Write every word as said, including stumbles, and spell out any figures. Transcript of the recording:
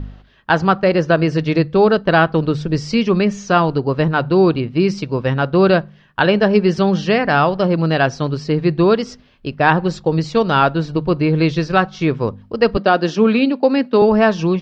As matérias da mesa diretora tratam do subsídio mensal do governador e vice-governadora, além da revisão geral da remuneração dos servidores e cargos comissionados do Poder Legislativo. O deputado Julinho comentou o reajuste